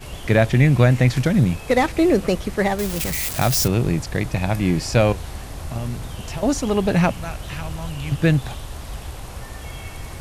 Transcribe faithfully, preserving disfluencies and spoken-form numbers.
Good afternoon, Gwen. Thanks for joining me. Good afternoon. Thank you for having me here. Absolutely. It's great to have you. So um, tell us a little bit how, about how long you've been